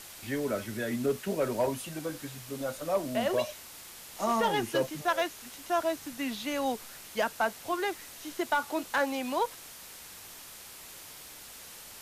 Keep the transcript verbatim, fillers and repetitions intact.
Géo, là, je vais à une autre tour, elle aura aussi le level que j'ai donné à Sana ou eh pas oui. Si, ah, ça reste, ça... si, ça reste, si ça reste des Géos, il n'y a pas de problème. Si c'est par contre un Nemo,